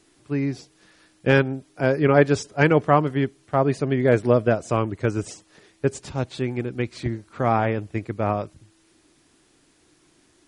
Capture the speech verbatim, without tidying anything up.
please. And, uh, you know, I just, I know probably, probably some of you guys love that song because it's, it's touching and it makes you cry and think about